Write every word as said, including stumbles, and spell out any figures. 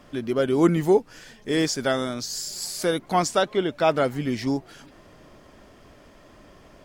Le débat de haut niveau et c'est dans ce constat que le cadre a vu le jour.